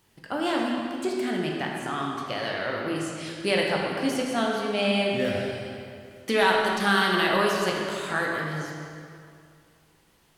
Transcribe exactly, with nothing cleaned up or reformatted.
Like, "Oh, yeah, we we did kinda make that song together," or we s we had a couple acoustic songs we made Yeah. throughout the time, and I always was, like, a part of his